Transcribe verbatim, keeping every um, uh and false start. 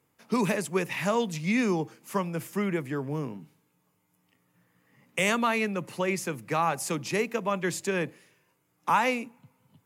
who has withheld you from the fruit of your womb? Am I in the place of God? So Jacob understood, I